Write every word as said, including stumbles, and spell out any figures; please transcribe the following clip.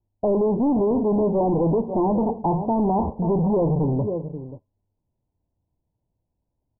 Elle est gelée de novembre-décembre à fin mars début avril.